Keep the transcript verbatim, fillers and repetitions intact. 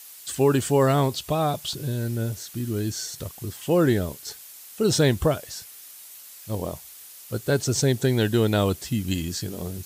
forty-four ounce pops, and uh, Speedway's stuck with forty ounce for the same price. Oh well. But that's the same thing they're doing now with T Vs, you know.